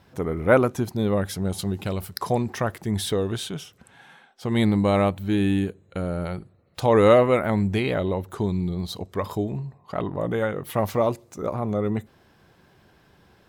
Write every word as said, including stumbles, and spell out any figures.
eller relativt ny verksamhet som vi kallar för contracting services. Som innebär att vi eh, tar över en del av kundens operation själva. Det är, framförallt handlar det mycket